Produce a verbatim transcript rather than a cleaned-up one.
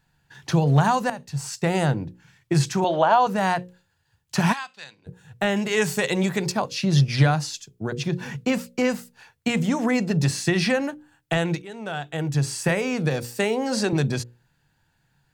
To allow that to stand is to allow that to happen. And if, and you can tell she's just ripped. She goes, if, if, if you read the decision and in the, and to say the things in the decision,